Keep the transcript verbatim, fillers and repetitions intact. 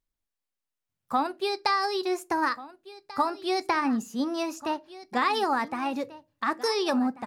コンピューターウイルスとは、コンピューターに侵入して害を与える悪意を持った